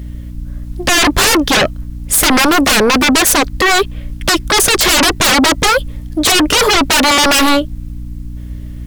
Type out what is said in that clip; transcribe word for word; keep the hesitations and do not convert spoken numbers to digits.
ଦୁର୍ଭାଗ୍ୟ, ସେମାନେ ଦାନ ଦେବା ସତ୍ତ୍ୱେ ଟିକସ ଛାଡ଼ ପାଇବା ପାଇଁ ଯୋଗ୍ୟ ହୋଇପାରିଲେ ନାହିଁ।